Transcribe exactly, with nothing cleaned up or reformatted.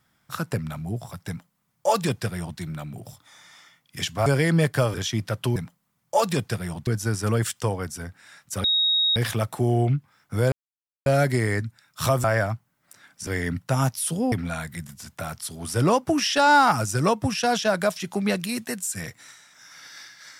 איך אתם נמוך? אתם עוד יותר יורדים נמוך. יש בעברים יקר שיתעטו, אתם עוד יותר יורדו את זה, זה לא יפתור את זה. צריך לקום ולהגיד, חוויה, זה אם תעצרו, אם להגיד את זה תעצרו, זה לא בושה, זה לא בושה שאגף שיקום יגיד את זה.